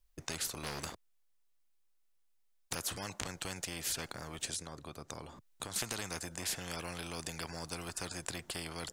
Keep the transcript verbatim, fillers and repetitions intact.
it takes to load. That's one point two eight seconds, which is not good at all. Considering that in this scene we are only loading a model with thirty-three K vert